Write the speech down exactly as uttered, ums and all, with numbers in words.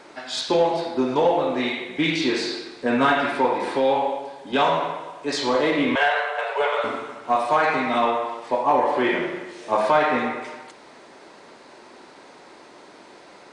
stormed the Normandy beaches in nineteen forty-four, young Israeli men and women are fighting now for our freedom, are fighting